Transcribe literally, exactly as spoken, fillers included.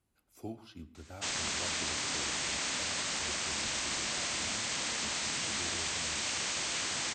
Fou ciutadà honrat de Barcelona.